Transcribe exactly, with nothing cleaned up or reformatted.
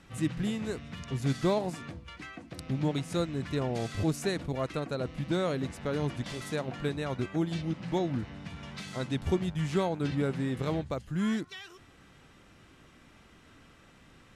Zeppelin, The Doors, où Morrison était en procès pour atteinte à la pudeur, et l'expérience du concert en plein air de Hollywood Bowl, un des premiers du genre, ne lui avait vraiment pas plu.